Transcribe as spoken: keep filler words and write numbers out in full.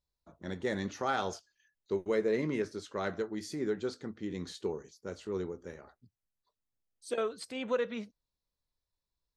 And again, in trials, the way that Amy has described it, we see they're just competing stories. That's really what they are. So, Steve, would it be